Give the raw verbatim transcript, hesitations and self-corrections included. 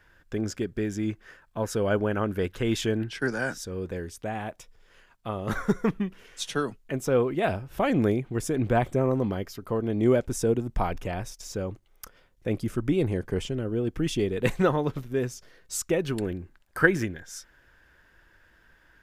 things get busy. Also, I went on vacation. Sure that. So there's that. Uh, it's true. And so, yeah, finally, we're sitting back down on the mics, recording a new episode of the podcast. So thank you for being here, Christian. I really appreciate it. And all of this scheduling craziness.